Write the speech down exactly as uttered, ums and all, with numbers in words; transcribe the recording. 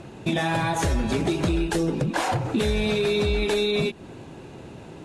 संजीवी